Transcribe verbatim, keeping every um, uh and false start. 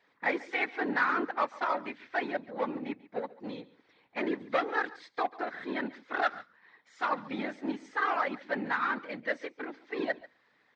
Hy sê vanaand al sal die vrye boom nie pot nie en die wingerdstokke geen vrug sal wees nie, sal hy vanaand, en dis die profeet,